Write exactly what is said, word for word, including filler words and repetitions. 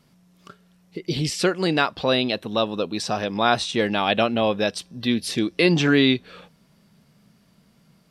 He's certainly not playing at the level that we saw him last year. Now, I don't know if that's due to injury